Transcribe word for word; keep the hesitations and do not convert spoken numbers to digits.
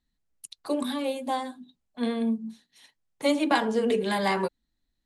Cũng hay ta. Ừ. Thế thì bạn dự định là làm ở